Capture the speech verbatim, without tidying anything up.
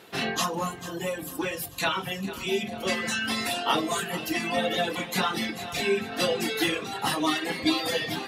I want to live with common people. I want to do whatever common people do. I want to be living